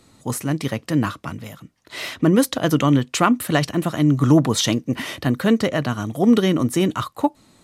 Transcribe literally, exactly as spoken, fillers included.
Russland direkte Nachbarn wären. Man müsste also Donald Trump vielleicht einfach einen Globus schenken. Dann könnte er daran rumdrehen und sehen, ach guck,